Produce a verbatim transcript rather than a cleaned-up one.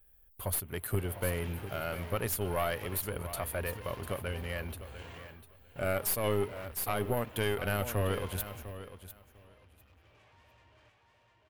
possibly could have been, um, but it's all right. It was a bit of a tough edit, but we got there in the end. Uh, so I won't do an outro. I'll just